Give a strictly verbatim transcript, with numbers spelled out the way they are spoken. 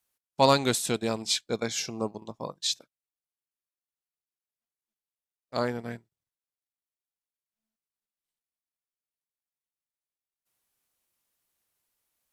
falan gösteriyordu yanlışlıkla da şunla bununla falan işte. Aynen aynen.